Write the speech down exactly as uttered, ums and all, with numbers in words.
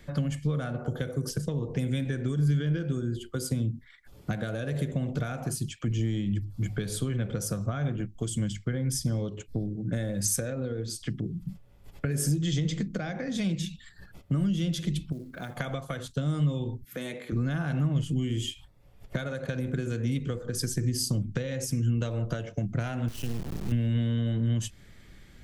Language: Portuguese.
tão explorada, porque é aquilo que você falou, tem vendedores e vendedores, tipo assim, a galera que contrata esse tipo de, de, de pessoas, né, para essa vaga de Customer Experience ou tipo é, sellers, tipo, precisa de gente que traga gente, não gente que tipo acaba afastando ou tem aquilo, né, ah, não, os, os caras daquela empresa ali para oferecer serviços são péssimos, não dá vontade de comprar, não, não, não